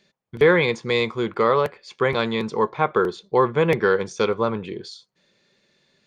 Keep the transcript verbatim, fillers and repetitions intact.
Variants may include garlic, spring onions or peppers, or vinegar instead of lemon juice.